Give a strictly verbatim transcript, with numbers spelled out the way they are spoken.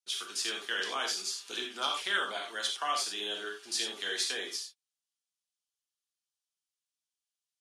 for concealed carry license, but who do not care about reciprocity in other concealed carry states.